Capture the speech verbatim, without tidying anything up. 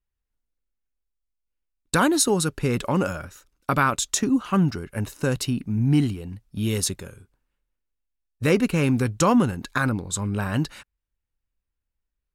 Dinosaurs appeared on Earth about two hundred thirty million years ago. They became the dominant animals on land